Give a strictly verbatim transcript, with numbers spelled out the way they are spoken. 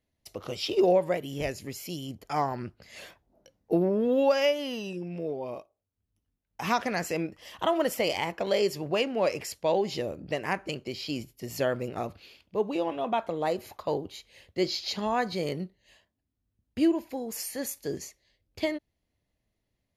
because she already has received um way more, how can I say, I don't want to say accolades, but way more exposure than I think that she's deserving of. But we all know about the life coach that's charging beautiful sisters ten